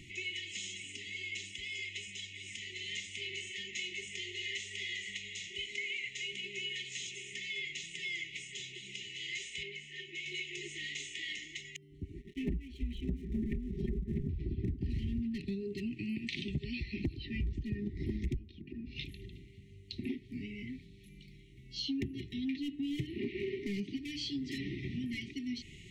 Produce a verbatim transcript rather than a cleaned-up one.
Şimdi önce bir savaşınca, savaş